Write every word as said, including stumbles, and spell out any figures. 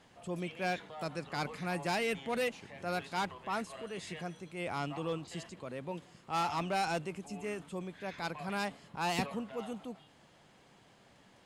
শ্রমিকরা তাদের কারখানায় যায়, এরপরে তারা কাঠ পাঞ্চ করে সেখান থেকে আন্দোলন সৃষ্টি করে। এবং আমরা দেখেছি যে শ্রমিকরা কারখানায় এখন পর্যন্ত